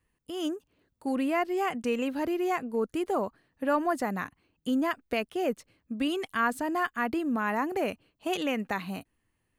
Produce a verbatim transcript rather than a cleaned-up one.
ᱤᱧ ᱠᱩᱨᱤᱭᱟᱨ ᱨᱮᱭᱟᱜ ᱰᱮᱞᱤᱵᱷᱟᱨᱤ ᱨᱮᱭᱟᱜ ᱜᱚᱛᱤ ᱫᱚ ᱨᱚᱢᱚᱡ ᱟᱱᱟᱜ ᱾ ᱤᱧᱟᱹᱜ ᱯᱮᱠᱮᱡ ᱵᱤᱱ ᱟᱸᱥ ᱟᱱᱟᱜ ᱟᱹᱰᱤ ᱢᱟᱲᱟᱝ ᱨᱮ ᱦᱮᱡ ᱞᱮᱱ ᱛᱟᱦᱮᱸ ᱾